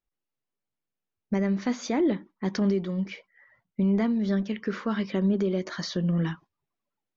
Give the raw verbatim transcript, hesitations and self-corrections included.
Madame Facial ? Attendez donc ; une dame vient quelquefois réclamer des lettres à ce nom-là.